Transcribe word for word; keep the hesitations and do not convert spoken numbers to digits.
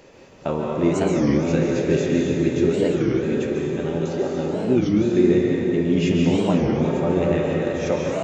I would play some music, especially the ritual language, and I was young. I always used to play that in Asian, not my father have a shop.